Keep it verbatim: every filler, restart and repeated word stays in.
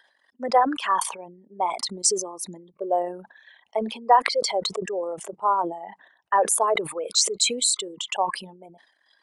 Madame Catherine met Missus Osmond below, and conducted her to the door of the parlour, outside of which the two stood talking a minute.